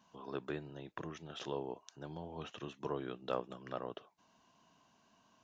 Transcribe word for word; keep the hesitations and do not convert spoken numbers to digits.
Глибинне й пружне слово, немов гостру зброю, дав нам народ.